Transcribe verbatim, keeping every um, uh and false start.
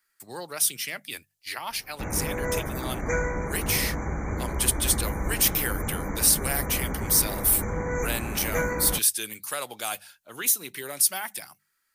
World Wrestling Champion Josh Alexander taking on Rich, um, just just a rich character, the swag champ himself, Ren Jones, just an incredible guy. Uh, recently appeared on SmackDown.